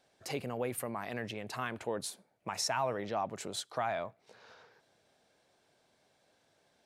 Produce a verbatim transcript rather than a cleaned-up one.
taken away from my energy and time towards my salary job, which was cryo.